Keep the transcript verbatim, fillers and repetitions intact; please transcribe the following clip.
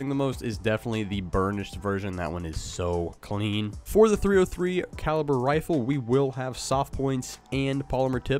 the most is definitely the burnished version. That one is so clean. For the three oh three caliber rifle, we will have soft points and polymer tips.